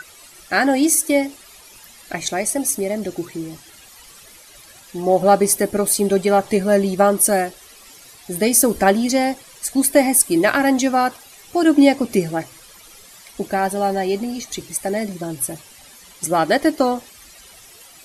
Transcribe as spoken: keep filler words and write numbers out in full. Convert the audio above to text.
Ano, jistě. A šla jsem směrem do kuchyně. Mohla byste prosím dodělat tyhle lívance? Zde jsou talíře, zkuste hezky naaranžovat, podobně jako tyhle. Ukázala na jedny již přichystané lívance. Zvládnete to?